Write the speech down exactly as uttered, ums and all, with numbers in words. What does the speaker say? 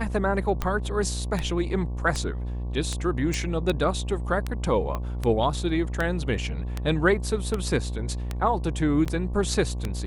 mathematical parts are especially impressive. Distribution of the dust of Krakatoa, velocity of transmission, and rates of subsidence, altitudes and persistency